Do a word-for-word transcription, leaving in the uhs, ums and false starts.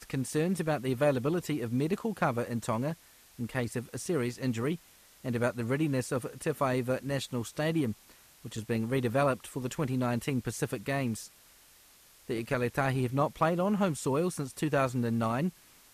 concerns about the availability of medical cover in Tonga in case of a serious injury, and about the readiness of Te Whaewa National Stadium, which is being redeveloped for the twenty nineteen Pacific Games. The Ikaletahi have not played on home soil since two thousand nine,